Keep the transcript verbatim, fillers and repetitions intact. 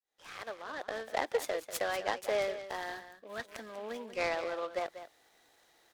had a lot of episodes, so I got to uh, let them linger a little bit.